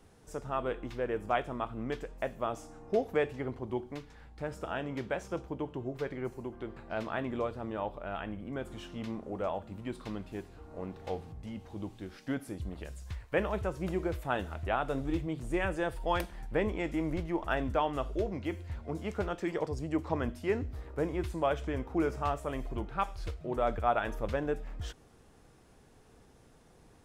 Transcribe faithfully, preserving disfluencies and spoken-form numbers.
habe, ich werde jetzt weitermachen mit etwas hochwertigeren Produkten, teste einige bessere Produkte, hochwertigere Produkte. Ähm, einige Leute haben mir auch äh, einige E-Mails geschrieben oder auch die Videos kommentiert und auf die Produkte stürze ich mich jetzt. Wenn euch das Video gefallen hat, ja, dann würde ich mich sehr, sehr freuen, wenn ihr dem Video einen Daumen nach oben gebt, und ihr könnt natürlich auch das Video kommentieren, wenn ihr zum Beispiel ein cooles Haarstyling-Produkt habt oder gerade eins verwendet.